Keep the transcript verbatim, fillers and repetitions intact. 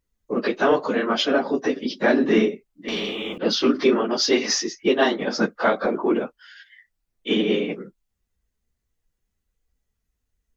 porque estamos con el mayor ajuste fiscal de, de los últimos, no sé, cien años, acá calculo. Eh,